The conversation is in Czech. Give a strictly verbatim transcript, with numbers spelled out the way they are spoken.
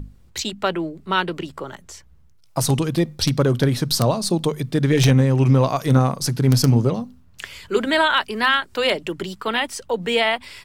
případů má dobrý konec. A jsou to i ty případy, o kterých jsi psala? Jsou to i ty dvě ženy, Ludmila a Ina, se kterými jsi mluvila? Ludmila a Ina, to je dobrý konec. Obě